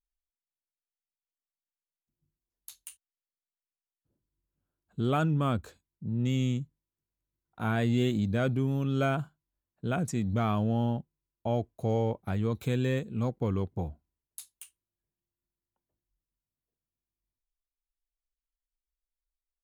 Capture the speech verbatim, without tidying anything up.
Landmark ní ààyè ìdádúró ńlá láti gba àwọn ọkọ̀ ayọ́kẹ́lẹ́ lọ́pọ̀lọpọ̀.